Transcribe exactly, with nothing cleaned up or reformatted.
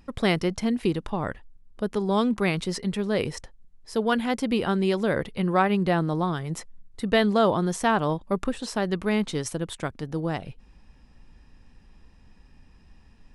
were planted ten feet apart, but the long branches interlaced, so one had to be on the alert in riding down the lines to bend low on the saddle or push aside the branches that obstructed the way.